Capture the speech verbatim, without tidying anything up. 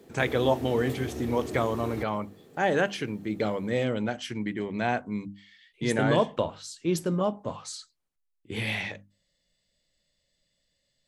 take a lot more interest in what's going on and going, hey, that shouldn't be going there and that shouldn't be doing that. And, you He's know. He's the mob boss. He's the mob boss. Yeah.